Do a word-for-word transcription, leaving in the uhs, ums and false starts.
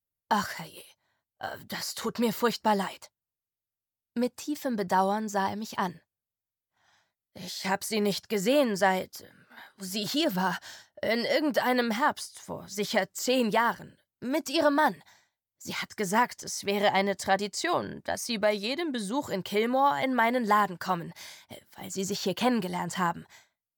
»Ach, herrje, das tut mir furchtbar leid.« Mit tiefem Bedauern sah er mich an. »Ich habe Sie nicht gesehen, seit sie hier war, in irgendeinem Herbst vor sicher zehn Jahren, mit ihrem Mann. Sie hat gesagt, es wäre eine Tradition, dass Sie bei jedem Besuch in Kilmore in meinen Laden kommen, weil Sie sich hier kennengelernt haben.